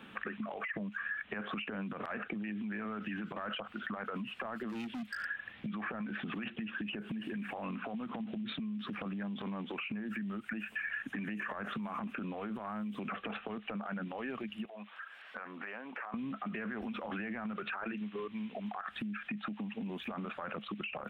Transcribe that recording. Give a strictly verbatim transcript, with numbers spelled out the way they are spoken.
einen Aufschwung herzustellen, bereit gewesen wäre. Diese Bereitschaft ist leider nicht da gewesen. Insofern ist es richtig, sich jetzt nicht in faulen Formelkompromissen zu verlieren, sondern so schnell wie möglich den Weg freizumachen für Neuwahlen, sodass das Volk dann eine neue Regierung ähm, wählen kann, an der wir uns auch sehr gerne beteiligen würden, um aktiv die Zukunft unseres Landes weiter zu gestalten.